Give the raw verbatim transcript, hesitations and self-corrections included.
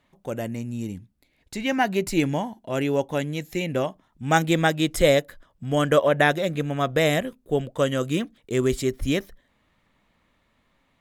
koda ne nyiri. Tije ma gitimo oriwo konyo nyithindo ma ngimagi tek mondo odag e ngima maber kuom konyogi e weche thieth,